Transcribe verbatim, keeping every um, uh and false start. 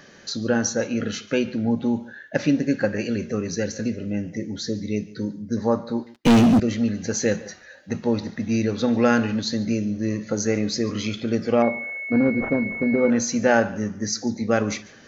segurança e respeito mútuo, a fim de que cada eleitor exerça livremente o seu direito de voto em dois mil e dezassete. Depois de pedir aos angolanos no sentido de fazerem o seu registro eleitoral, Manuel Vitante defendeu a necessidade de se cultivar o espírito